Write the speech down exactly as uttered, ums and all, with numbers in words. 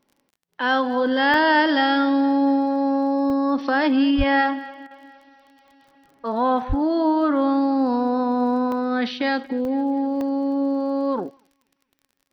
أغلالا فهي غفور شكور